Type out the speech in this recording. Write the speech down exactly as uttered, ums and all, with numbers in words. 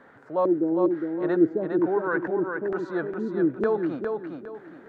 Flow, flow, and in, and in order, a quarter, a courtesy of Gilkey.